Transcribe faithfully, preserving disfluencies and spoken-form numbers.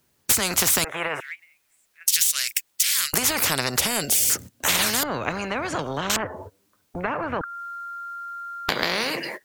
listening to Sangeeta's readings, it's just like, damn, these are kind of intense. I don't know. I mean, there was a lot. That was a lot, right?